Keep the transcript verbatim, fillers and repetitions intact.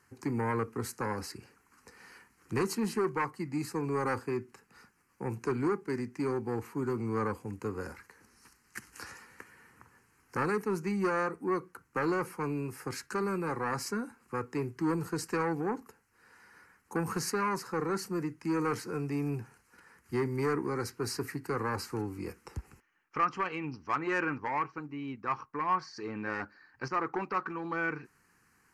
optimale prestasie. Net soos jou bakkie diesel nodig het om te loop, het die teelbal voeding nodig om te werk. Dan het ons die jaar ook bulle van verskillende rasse wat tentoongestel word. Kom gesels gerus met die teelers indien jy meer oor 'n spesifieke ras wil weet. François, en wanneer en waar vind die dag plaas en uh, is daar 'n kontaknommer